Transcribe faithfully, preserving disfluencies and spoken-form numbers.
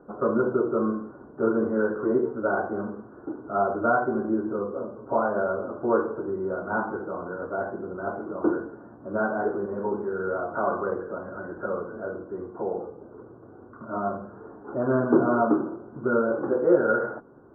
from this system, goes in here, creates the vacuum. Uh, the vacuum is used to apply a, a force to the uh, master cylinder, a vacuum to the master cylinder, and that actually enables your uh, power brakes on your, on your toes as it's being pulled. Um, and then um, the, the air